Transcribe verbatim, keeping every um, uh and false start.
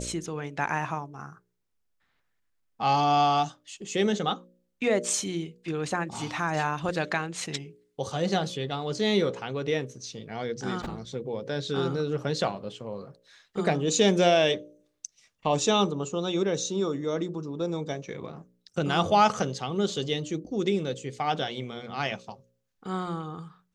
器作为你的爱好吗？啊、学学一门什么乐器，比如像吉啊？他呀，或者钢琴。我很想学钢，我之前有弹过电子琴，然后有自己嗯尝试过，但是那嗯是很小的时候了，就感觉嗯现在好像怎么说呢，有点心有余而力不足的那种感觉吧，很难嗯花很长的时间去固定的去发展一门爱好。嗯。